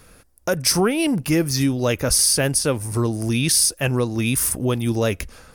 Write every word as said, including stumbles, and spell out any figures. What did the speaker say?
a dream gives you like a sense of release and relief when you like